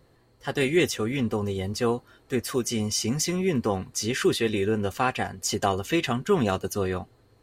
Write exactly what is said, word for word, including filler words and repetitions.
他对月球运动的研究对促进行星运动及数学理论的发展起到了非常重要的作用。